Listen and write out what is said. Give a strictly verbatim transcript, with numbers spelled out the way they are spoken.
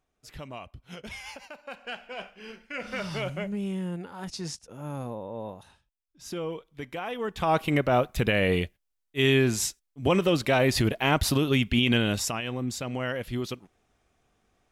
come up. Oh, man, I just oh. So the guy we're talking about today is one of those guys who would absolutely be in an asylum somewhere if he was